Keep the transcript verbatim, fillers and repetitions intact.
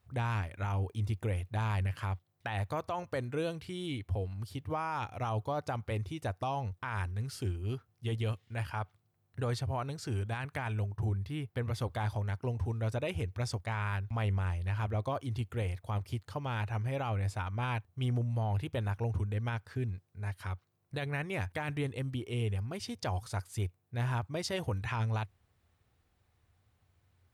ได้เราอินทิเกรตได้นะครับแต่ก็ต้องเป็นเรื่องที่ผมคิดว่าเราก็จำเป็นที่จะต้องอ่านหนังสือเยอะๆนะครับโดยเฉพาะหนังสือด้านการลงทุนที่เป็นประสบการณ์ของนักลงทุนเราจะได้เห็นประสบการณ์ใหม่ๆนะครับแล้วก็อินทิเกรตความคิดเข้ามาทำให้เราเนี่ยสามารถมีมุมมองที่เป็นนักลงทุนได้มากขึ้นนะครับดังนั้นเนี่ยการเรียน เอ็ม บี เอ เนี่ยไม่ใช่จอกศักดิ์สิทธิ์นะครับไม่ใช่หนทางลัด